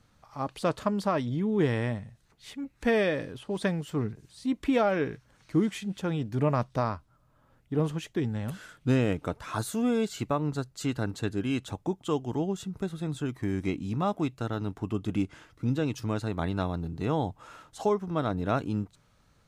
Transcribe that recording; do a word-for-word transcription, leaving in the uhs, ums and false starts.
압사 참사 이후에 심폐소생술 씨피알 교육 신청이 늘어났다. 이런 소식도 있네요. 네, 그러니까 다수의 지방자치단체들이 적극적으로 심폐소생술 교육에 임하고 있다라는 보도들이 굉장히 주말 사이 많이 나왔는데요. 서울뿐만 아니라 인